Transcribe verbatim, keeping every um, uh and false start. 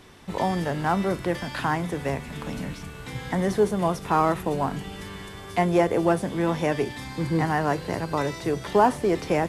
I've owned a number of different kinds of vacuum cleaners, and this was the most powerful one. And yet it wasn't real heavy, mm-hmm. and I like that about it too. Plus the attachment.